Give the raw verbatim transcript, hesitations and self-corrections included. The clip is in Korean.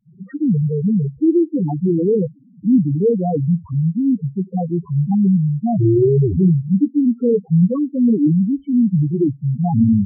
큰 문제는 케이비에스 라디오에 이 노래가 이 방송 자체까지 감당하면서 이 뮤직뱅크의 공정성을 의지시는 분들이 있습니다.